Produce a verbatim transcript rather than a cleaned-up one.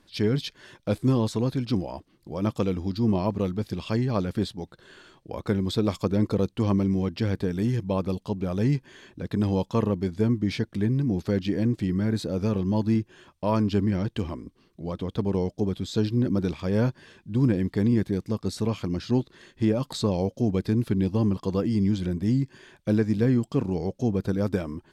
تشيرش أثناء صلاة الجمعة، ونقل الهجوم عبر البث الحي على فيسبوك. وكان المسلح قد أنكر التهم الموجهة إليه بعد القبض عليه، لكنه أقر بالذنب بشكل مفاجئ في مارس آذار الماضي عن جميع التهم. وتعتبر عقوبة السجن مدى الحياة دون إمكانية إطلاق السراح المشروط هي أقصى عقوبة في النظام القضائي النيوزيلندي الذي لا يقر عقوبة الإعدام.